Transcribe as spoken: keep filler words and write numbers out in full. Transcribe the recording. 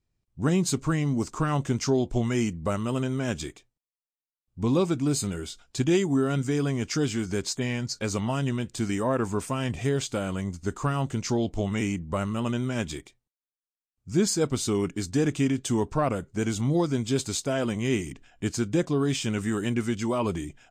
Reign Supreme with Crown Control Pomade by Melanin Magic. Beloved listeners, today we're unveiling a treasure that stands as a monument to the art of refined hairstyling, the Crown Control Pomade by Melanin Magic. This episode is dedicated to a product that is more than just a styling aid. It's a declaration of your individuality,